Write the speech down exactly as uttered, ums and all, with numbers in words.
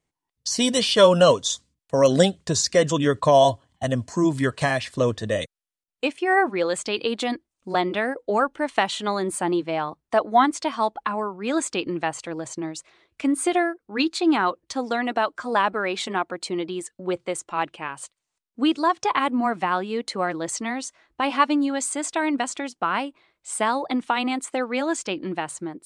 See the show notes for a link to schedule your call and improve your cash flow today. If you're a real estate agent, lender, or professional in Sunnyvale that wants to help our real estate investor listeners, consider reaching out to learn about collaboration opportunities with this podcast. We'd love to add more value to our listeners by having you assist our investors buy, sell, and finance their real estate investments.